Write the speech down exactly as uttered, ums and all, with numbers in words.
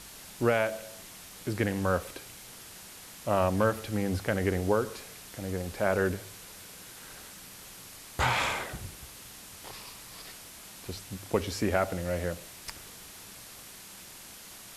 rat is getting murphed. Uh, murphed means kind of getting worked, kind of getting tattered. Just what you see happening right here.